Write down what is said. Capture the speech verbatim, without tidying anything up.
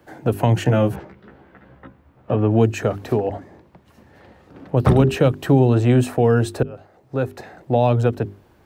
the function of, of the wood chuck tool. What the wood chuck tool is used for is to lift logs up to